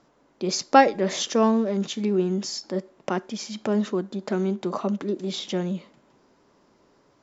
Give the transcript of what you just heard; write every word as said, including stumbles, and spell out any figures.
Despite the strong and chilly winds, the participants were determined to complete this journey.